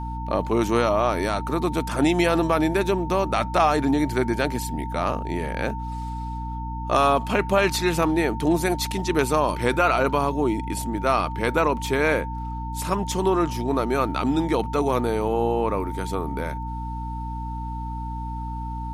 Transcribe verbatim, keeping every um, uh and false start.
어, 보여줘야 야 그래도 저 담임이 하는 말인데 좀 더 낫다 이런 얘기 들어야 되지 않겠습니까? 예. 아, 팔팔칠삼 님 동생 치킨집에서 배달 알바하고 이, 있습니다. 배달 업체에 삼천 원을 주고 나면 남는 게 없다고 하네요 라고 이렇게 하셨는데